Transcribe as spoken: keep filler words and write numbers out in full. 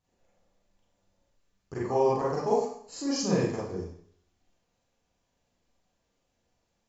приколы про котов смешные коты